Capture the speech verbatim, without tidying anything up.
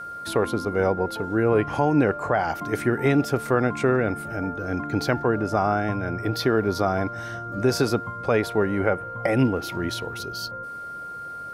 Resources available to really hone their craft. If you're into furniture and, and, and contemporary design and interior design, this is a place where you have endless resources.